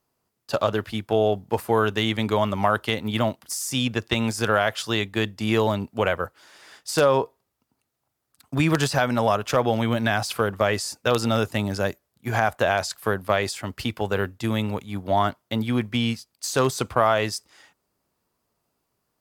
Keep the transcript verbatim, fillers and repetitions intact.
to other people before they even go on the market, and you don't see the things that are actually a good deal and whatever. So we were just having a lot of trouble, and we went and asked for advice. That was another thing, is I you have to ask for advice from people that are doing what you want, and you would be so surprised